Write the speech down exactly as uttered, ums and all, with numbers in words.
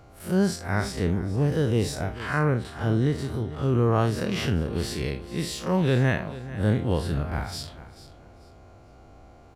First, asking whether this apparent political polarization that we're seeing is stronger now than it was in the past.